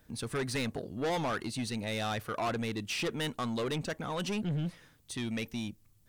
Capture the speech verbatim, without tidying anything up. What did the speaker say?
And so, for example, Walmart is using A I for automated shipment unloading technology mm-hmm. to make the